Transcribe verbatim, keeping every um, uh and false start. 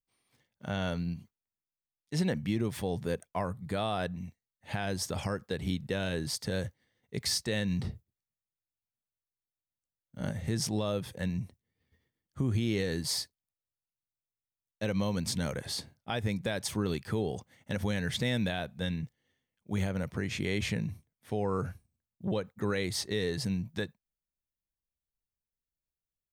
Um, isn't it beautiful that our God has the heart that he does to extend uh, his love and who he is at a moment's notice? I think that's really cool. And if we understand that, then we have an appreciation for what grace is, and that